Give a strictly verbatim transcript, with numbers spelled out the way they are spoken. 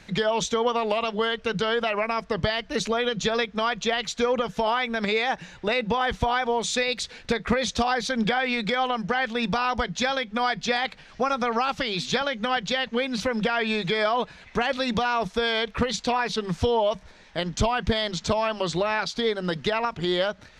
Girls still with a lot of work to do. They run off the back. This leader, Jellic Knight Jack, still defying them here. Led by five or six to Chris Tyson, Go You Girl and Bradley Barr. But Jellic Knight Jack, one of the roughies. Jellic Knight Jack wins from Go You Girl. Bradley Barr third. Chris Tyson fourth. And Taipan's time was last in. And the gallop here